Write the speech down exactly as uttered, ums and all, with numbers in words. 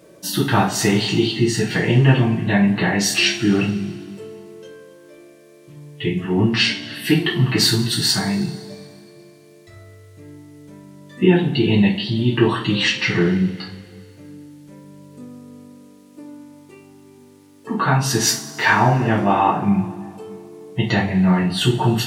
dass du tatsächlich diese Veränderung in deinem Geist spüren, den Wunsch, fit und gesund zu sein, während die Energie durch dich strömt. Du kannst es kaum erwarten, mit deiner neuen Zukunft